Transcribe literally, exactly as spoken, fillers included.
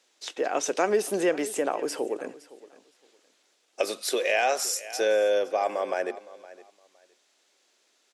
Also da müssen Sie ein bisschen ausholen. Also zuerst äh, war mal meine